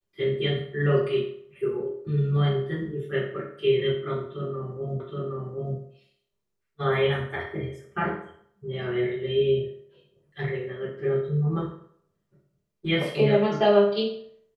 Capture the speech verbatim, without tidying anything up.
Te entiendo. Lo que yo no entendí fue por qué de pronto no, no, no adelantaste esa parte de haberle arreglado el pelo a tu mamá. Y Es así que ella ya no pues, estaba aquí.